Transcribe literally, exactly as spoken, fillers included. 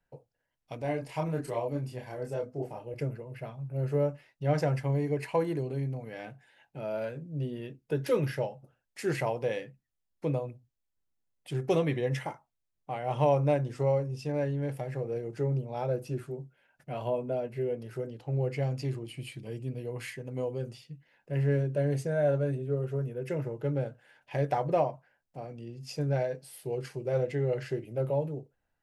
啊，但是他们的主要问题还是在步伐和正手上。就是说，你要想成为一个超一流的运动员，呃，你的正手至少得不能，就是不能比别人差啊。然后，那你说你现在因为反手的有这种拧拉的技术，然后那这个你说你通过这样技术去取得一定的优势，那没有问题。但是，但是现在的问题就是说，你的正手根本还达不到啊，你现在所处在的这个水平的高度。